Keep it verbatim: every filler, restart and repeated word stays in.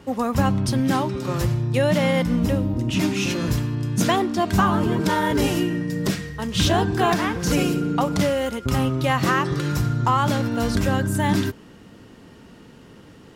We're up to no good. You didn't do what you should. Spent up all your money on sugar and tea. Oh, did it make you happy? All of those drugs and